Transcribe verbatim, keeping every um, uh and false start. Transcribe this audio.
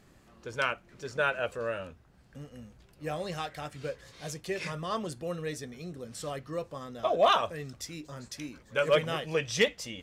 Does not does not F around. Mm-mm. Yeah, only hot coffee. But as a kid, my mom was born and raised in England, so I grew up on uh, oh wow in tea on tea That, every like night. Legit tea.